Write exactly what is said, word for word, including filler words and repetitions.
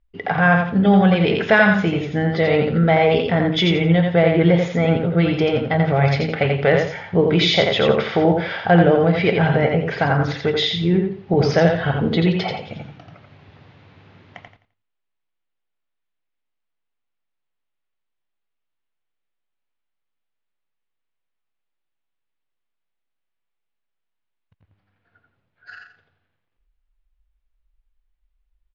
have normally the exam season during May and June, where your listening, reading and writing papers will be scheduled for, along with your other exams which you also happen to be taking.